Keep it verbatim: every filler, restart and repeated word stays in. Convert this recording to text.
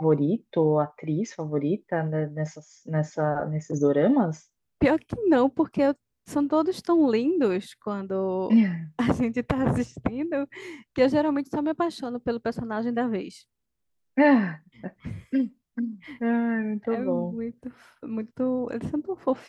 favorito, atriz favorita, né, nessas, nessa, nesses doramas? Pior que não, porque eu- são todos tão lindos quando a gente tá assistindo, que eu geralmente só me apaixono pelo personagem da vez. Ah, muito É bom. muito, muito. Eles são tão fofinhos.